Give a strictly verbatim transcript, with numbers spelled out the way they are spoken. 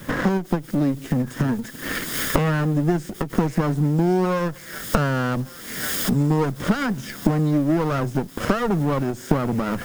perfectly content. And this, of course, has more uh, more punch when you realize that part of what is said about